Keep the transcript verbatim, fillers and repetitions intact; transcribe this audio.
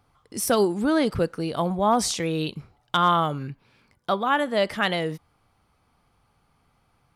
So really quickly on Wall Street, um, a lot of the kind of